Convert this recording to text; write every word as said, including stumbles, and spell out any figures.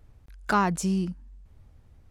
काजी,